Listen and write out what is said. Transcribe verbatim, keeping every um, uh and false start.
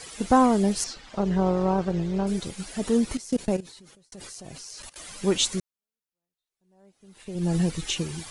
The Baroness, on her arrival in London, had anticipated the success which the American female had achieved.